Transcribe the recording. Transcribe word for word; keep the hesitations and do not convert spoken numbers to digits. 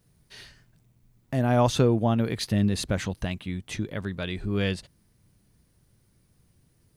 And I also want to extend a special thank you to everybody who has